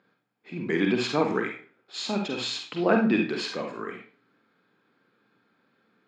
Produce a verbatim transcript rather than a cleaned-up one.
He made a discovery, such a splendid discovery.